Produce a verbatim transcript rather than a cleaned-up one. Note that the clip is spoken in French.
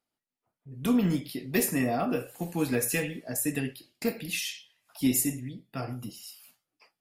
Dominique Besnéard propose la série à Cédric Klapisch qui est séduit par l'idée.